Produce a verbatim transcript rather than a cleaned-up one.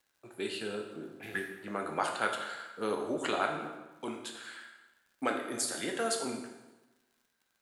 welche, die man gemacht hat, äh, hochladen und man installiert das und